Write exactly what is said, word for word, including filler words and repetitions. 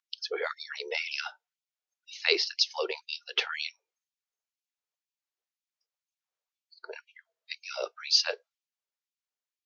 So we already made a face that's floating via the terrain. It's going to be a big uh, preset.